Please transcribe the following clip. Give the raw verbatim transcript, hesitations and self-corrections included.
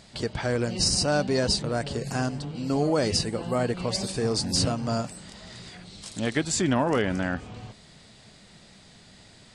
Poland, Serbia, Slovakia and Norway. So you got right across the fields and some... Uh, yeah, good to see Norway in there.